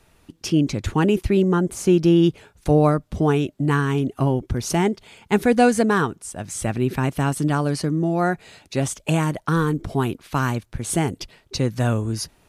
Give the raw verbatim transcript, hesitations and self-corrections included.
eighteen to twenty-three month C D, four point nine zero percent. And for those amounts of seventy-five thousand dollars or more, just add on zero point five percent to those